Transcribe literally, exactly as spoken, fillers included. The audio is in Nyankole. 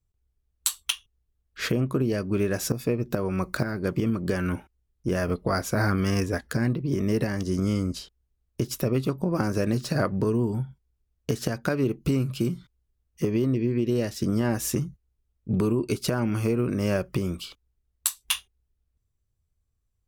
Shenkuru yaguriire Sofa ebitabo mukaaga by'emigano yabikwatsa aha meeza kandi biine erangi nyingi. Ekitabo eky'okubanza n'ekya bururu, ekya kabiri pinki, ebindi bibiri eya kinyaatsi, bururu ekya muheru n'eya pinki.